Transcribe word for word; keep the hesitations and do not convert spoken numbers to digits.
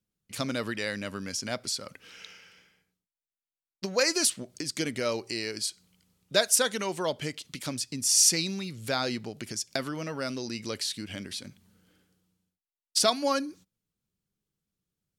come in every day or never miss an episode. The way this is going to go is that second overall pick becomes insanely valuable because everyone around the league likes Scoot Henderson. Someone